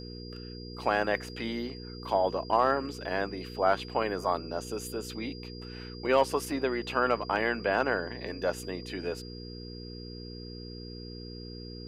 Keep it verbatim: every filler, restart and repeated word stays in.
Clan X P, Call to Arms, and the Flashpoint is on Nessus this week. We also see the return of Iron Banner in Destiny two this week.